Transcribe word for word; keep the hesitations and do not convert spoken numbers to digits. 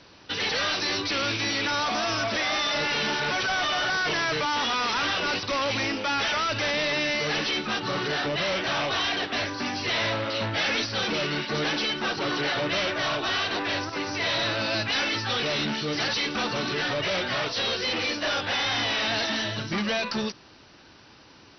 Searching for good, choosing is the best. Miracle.